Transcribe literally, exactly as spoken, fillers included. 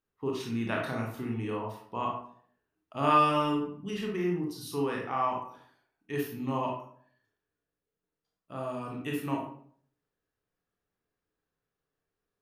Fortunately, that kind of threw me off, but uh, we should be able to sort it out. If not, um, if not,